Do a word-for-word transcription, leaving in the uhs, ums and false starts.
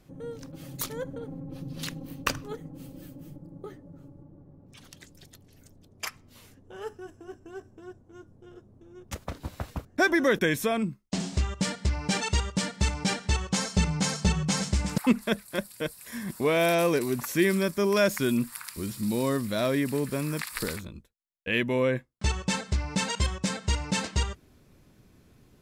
Happy birthday, son! Well, it would seem that the lesson was more valuable than the present. Hey, boy.